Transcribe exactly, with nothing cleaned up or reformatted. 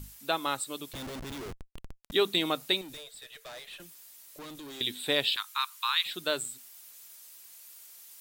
da máxima do candle anterior. E eu tenho uma tendência de baixa quando ele fecha abaixo das